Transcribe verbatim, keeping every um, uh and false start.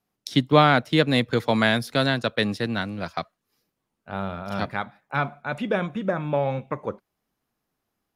คิดว่าเทียบใน performance ก็น่าจะเป็นเช่นนั้นแหละครับอ่าครับอ่าพี่แบมพี่แบมมองปรากฏ